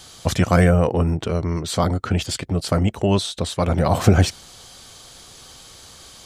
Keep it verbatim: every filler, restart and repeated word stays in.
auf die Reihe und ähm, es war angekündigt, es gibt nur zwei Mikros. Das war dann ja auch vielleicht